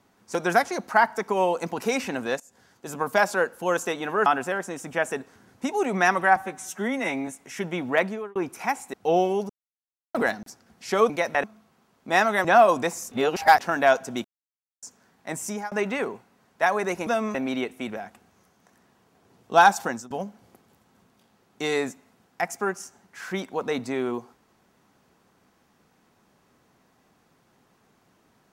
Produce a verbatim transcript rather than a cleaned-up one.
So there's actually a practical implication of this. There's a professor at Florida State University, Anders Ericsson, who suggested people who do mammographic screenings should be regularly tested. Old mammograms show them get that mammogram. No, this turned out to be, and see how they do. That way they can give them immediate feedback. Last principle is experts treat what they do